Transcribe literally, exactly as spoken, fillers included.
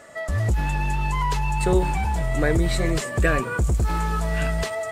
So my mission is done.